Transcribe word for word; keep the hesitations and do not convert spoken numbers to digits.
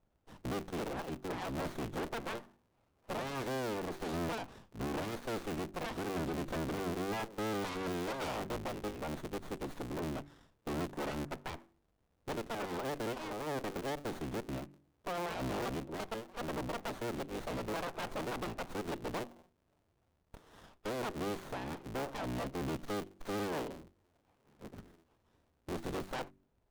dikira itu emosi grup apa? Terakhir, sehingga durasi sudut terakhir menjadi cenderung lebih lama dibandingkan sudut-sudut sebelumnya. Ini kurang tepat. Jadi kalau mulai dari awal ketika sudutnya, kalau ada lagi buatan, ada beberapa sudut, misalnya dua rakaat saja ada empat sudut, betul? Ingat bisa, doanya itu dicicil. Di sudut satu,